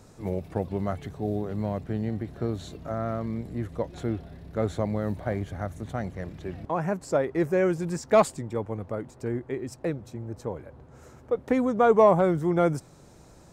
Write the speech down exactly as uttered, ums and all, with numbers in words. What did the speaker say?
More problematical in my opinion because um, you've got to go somewhere and pay to have the tank emptied. I have to say, if there is a disgusting job on a boat to do, it is emptying the toilet. But people with mobile homes will know the